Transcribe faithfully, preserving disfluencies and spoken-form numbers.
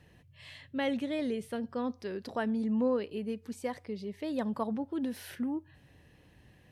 Malgré les cinquante-trois mille mots et des poussières que j'ai fait, il y a encore beaucoup de flou.